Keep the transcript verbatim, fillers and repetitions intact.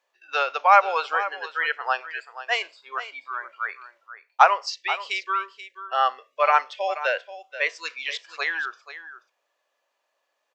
The, the Bible is written in the three different languages. The main two are Hebrew and Greek. I don't speak Hebrew, um, but I'm told that basically if you just clear your